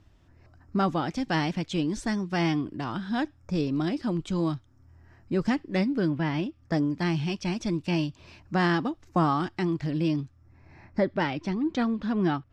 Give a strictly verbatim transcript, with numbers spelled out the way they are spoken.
Màu vỏ trái vải phải chuyển sang vàng đỏ hết thì mới không chua. Du khách đến vườn vải, tận tay hái trái trên cây và bóc vỏ ăn thử liền. Thịt vải trắng trong thơm ngọt,